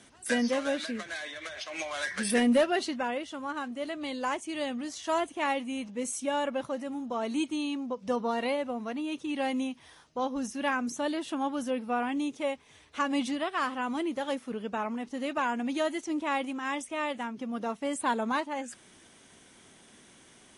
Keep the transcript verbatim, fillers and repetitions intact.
زنده باشید. زنده باشید. برای شما هم دل ملتی رو امروز شاد کردید. بسیار به خودمون بالیدیم دوباره به عنوان یک ایرانی با حضور امثال شما بزرگوارانی که همه جوره قهرمانید. آقای فروغی، برامون ابتدای برنامه یادتون کردیم، عرض کردم که مدافع سلامت هست.